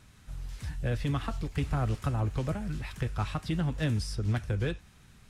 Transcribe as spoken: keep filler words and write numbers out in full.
في محطة القطار القلعة الكبرى. الحقيقة حطيناهم أمس المكتبات